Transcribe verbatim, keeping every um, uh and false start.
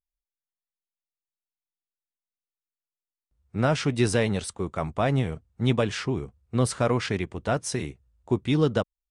Нашу дизайнерскую компанию, небольшую, но с хорошей репутацией, купила до